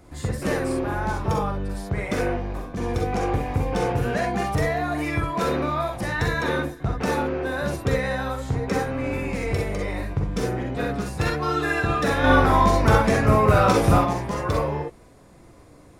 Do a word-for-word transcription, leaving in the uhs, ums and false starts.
She sets my heart to spin. Let me tell you one more time about the spell she got me in. It's just a simple little down home rock and roll love song.